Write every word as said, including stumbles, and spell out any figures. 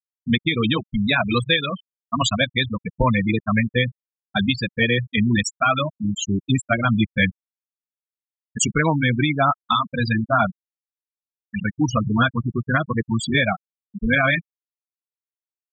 me quiero yo pillar los dedos. Vamos a ver qué es lo que pone directamente Alvise Pérez en un estado en su Instagram. Dice: el Supremo me obliga a presentar el recurso al Tribunal Constitucional porque considera, por primera vez,